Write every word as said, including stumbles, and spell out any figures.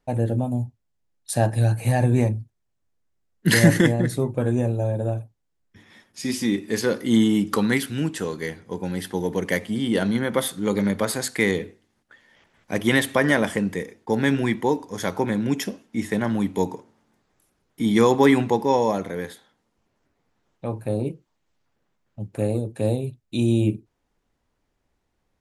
Vale, hermano. O sea, te va a quedar bien. Te va a quedar súper bien, la verdad. Sí, sí, eso. ¿Y coméis mucho o qué? ¿O coméis poco? Porque aquí a mí me pasa, lo que me pasa es que aquí en España la gente come muy poco, o sea, come mucho y cena muy poco. Y yo voy un poco al revés. Ok, ok, ok. Y